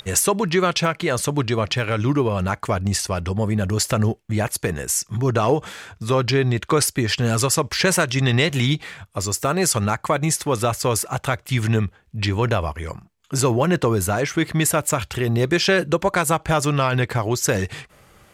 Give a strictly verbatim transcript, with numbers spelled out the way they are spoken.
Je sobudźěwačarki a sobudźěwačera ludoweho nakładnictwa Domowina dostanu viac peněz. Bodał, zodźe nitko spiešne a zo so přesadźiny nedli a zostane so nakładnictwo zaso z atraktivnym dźěwodawarjom. Zo one to w zajszłych miesacach tre nebieše dopokaza personalny karusel,